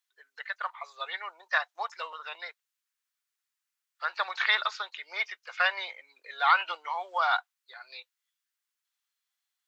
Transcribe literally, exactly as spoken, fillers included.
الدكاتره محذرينه ان انت هتموت لو اتغنيت. فانت متخيل اصلا كميه التفاني اللي عنده، ان هو يعني